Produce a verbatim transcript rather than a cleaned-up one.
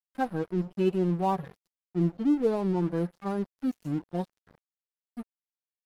cover in Canadian waters, and D-rail numbers are increasing elsewhere.